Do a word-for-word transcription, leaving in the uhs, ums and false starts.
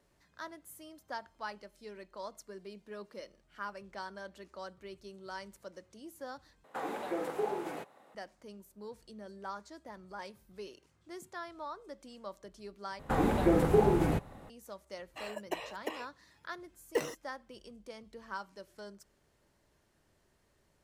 And it seems that quite a few records will be broken, having garnered record-breaking lines for the teaser that things move in a larger-than-life way. This time on, the team of the Tube Light piece of their film in China, and it seems that they intend to have the film's